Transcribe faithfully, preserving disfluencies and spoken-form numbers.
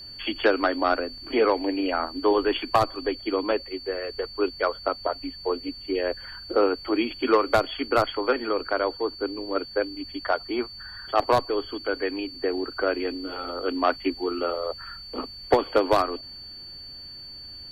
și cel mai mare din România. douăzeci și patru de kilometri de, de pârtii au stat la dispoziție uh, turiștilor, dar și brașovenilor, care au fost în număr semnificativ, aproape o sută de mii de urcări în, în masivul uh, Postăvaru.